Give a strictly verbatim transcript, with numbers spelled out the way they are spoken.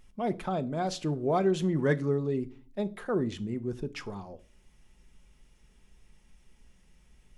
My kind master waters me regularly and curries me with a trowel.